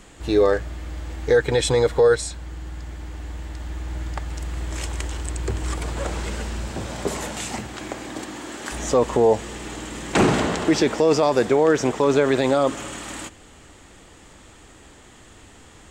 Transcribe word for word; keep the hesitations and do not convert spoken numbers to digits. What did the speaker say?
your air conditioning, of course. So cool. We should close all the doors and close everything up.